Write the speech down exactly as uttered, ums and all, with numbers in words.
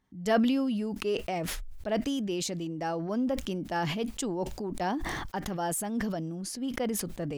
W U K F ಪ್ರತಿ ದೇಶದಿಂದ ಒಂದಕ್ಕಿಂತ ಹೆಚ್ಚು ಒಕ್ಕೂಟ ಅಥವಾ ಸಂಘವನ್ನು ಸ್ವೀಕರಿಸುತ್ತದೆ.